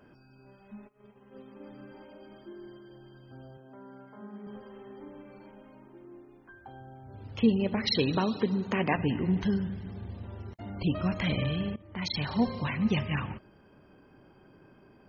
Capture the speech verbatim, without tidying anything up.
Khi nghe bác sĩ báo tin ta đã bị ung thư, thì có thể ta sẽ hốt hoảng và gào.